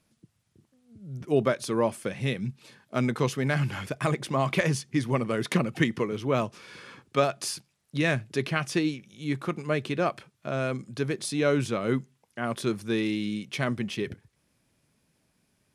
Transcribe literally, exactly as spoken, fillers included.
all bets are off for him. And, of course, we now know that Alex Marquez is one of those kind of people as well. But, yeah, Ducati, you couldn't make it up. Um, Dovizioso out of the championship